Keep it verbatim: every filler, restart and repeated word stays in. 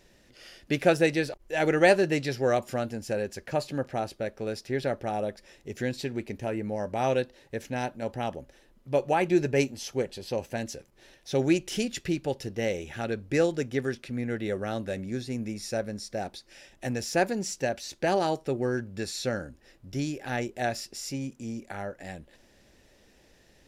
Because they just, I would have rather they just were upfront and said, it's a customer prospect list. Here's our products. If you're interested, we can tell you more about it. If not, no problem. But why do the bait and switch? It's so offensive. So we teach people today how to build a giver's community around them using these seven steps. And the seven steps spell out the word discern. D I S C E R N.